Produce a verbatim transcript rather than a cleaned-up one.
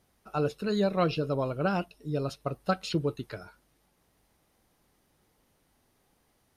A l'Estrella Roja de Belgrad i a l'Spartak Subotica.